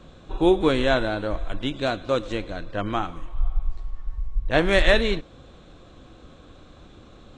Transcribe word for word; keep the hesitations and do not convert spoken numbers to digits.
ကိုးကွယ်ရတာတော့အဓိကတော့ချက်ကဓမ္မပဲဒါပေမဲ့အဲ့ဒီ